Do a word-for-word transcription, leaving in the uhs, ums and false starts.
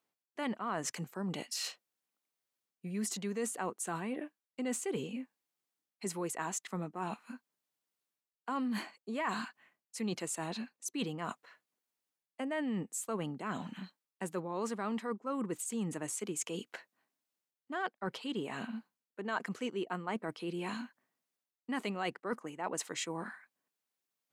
Then Oz confirmed it. You used to do this outside? In a city? His voice asked from above. Um, yeah, Sunita said, speeding up. And then slowing down, as the walls around her glowed with scenes of a cityscape. Not Arcadia, but not completely unlike Arcadia. Nothing like Berkeley, that was for sure.